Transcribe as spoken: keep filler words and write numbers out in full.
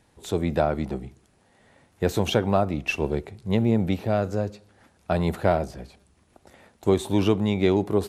otcovi Dávidovi. Ja som však mladý človek, neviem vychádzať ani vchádzať. Tvoj služobník je uprostred